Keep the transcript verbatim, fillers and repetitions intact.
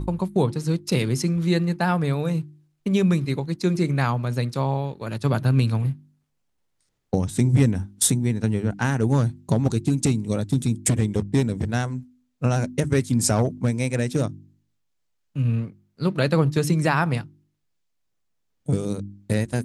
không có phù hợp cho giới trẻ với sinh viên như tao mày ơi. Thế như mình thì có cái chương trình nào mà dành cho gọi là cho bản thân mình không ấy? Ủa sinh viên à? Sinh viên thì tao nhớ là à đúng rồi, có một cái chương trình gọi là chương trình truyền hình đầu tiên ở Việt Nam, đó là ép vê chín sáu. Mày nghe cái đấy chưa? Ừ, lúc đấy tao còn chưa sinh ra mày ạ. Ừ, thế ta